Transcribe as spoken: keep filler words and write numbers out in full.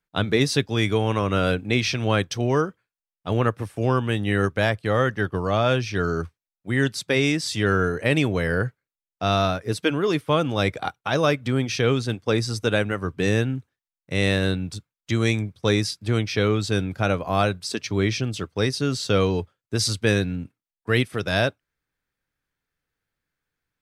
I'm basically going on a nationwide tour. I want to perform in your backyard, your garage, your weird space, your anywhere. Uh, it's been really fun. Like, I, I like doing shows in places that I've never been, and doing place doing shows in kind of odd situations or places. So this has been great for that.